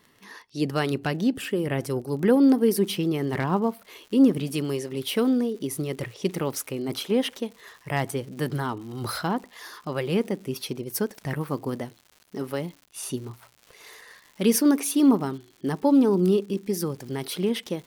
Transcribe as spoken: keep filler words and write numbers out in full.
едва не погибший ради углубленного изучения нравов и невредимо извлеченный из недр хитровской ночлежки ради дна МХАТ в лето тысяча девятьсот второго года. В. Симов. Рисунок Симова напомнил мне эпизод в ночлежке,